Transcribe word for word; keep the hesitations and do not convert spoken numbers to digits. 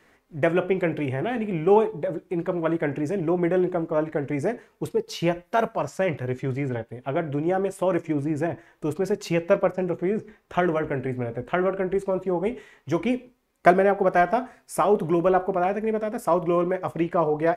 Developing country है ना, यानी कि लो इनकम वाली कंट्रीज हैं, लो मिडिल इनकम वाली कंट्रीज हैं, उसमें छिहत्तर परसेंट रिफ्यूजीज रहते हैं। अगर दुनिया में सौ रिफ्यूजीज हैं तो उसमें से छिहत्तर percent refugees third world countries में रहते हैं। थर्ड वर्ल्ड कंट्रीज कौन सी हो गई, जो कि कल मैंने आपको बताया था, साउथ ग्लोबल आपको बताया था कि नहीं बताया था, साउथ ग्लोबल में अफ्रीका हो गया,